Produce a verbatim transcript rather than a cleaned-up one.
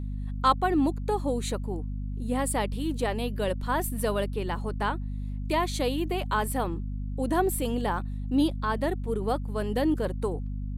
आपण मुक्त होऊ शकू ह्यासाठी ज्याने गळफास जवळ केला होता, त्या शहीद ए आझम उधम सिंगला मी आदरपूर्वक वंदन करतो.